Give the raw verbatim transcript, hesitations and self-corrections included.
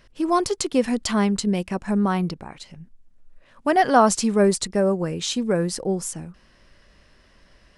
He wanted to give her time to make up her mind about him. When at last he rose to go away, she rose also.